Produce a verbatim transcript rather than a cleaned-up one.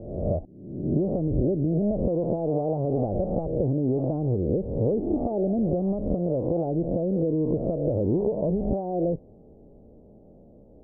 यो समितिले विभिन्न सरोकारवाला बाट प्राप्त हुने योगदानहरू भोइस टु पार्लियामेन्ट जनमत संग्रहको लागि चयन गरिएको शब्दहरूको अभिप्रायलाई